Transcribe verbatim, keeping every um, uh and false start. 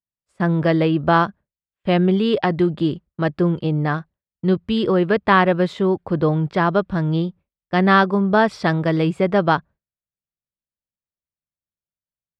ꯁꯪꯒ ꯂꯩꯕ ꯐꯦꯃꯤꯂꯤ ꯑꯗꯨꯒꯤ ꯃꯇꯨꯡ ꯏꯟꯅ ꯅꯨꯄꯤ ꯑꯣꯏꯕ ꯇꯥꯔꯕꯁꯨ ꯈꯨꯗꯣꯡꯆꯥꯕ ꯐꯪꯢ, ꯀꯅꯥꯒꯨꯝꯕ ꯁꯪꯒ ꯂꯩꯖꯗꯕ